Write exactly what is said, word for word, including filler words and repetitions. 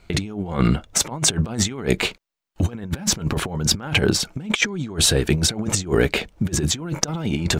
Idea one, sponsored by Zurich. When investment performance matters, make sure your savings are with Zurich. Visit zurich dot I E to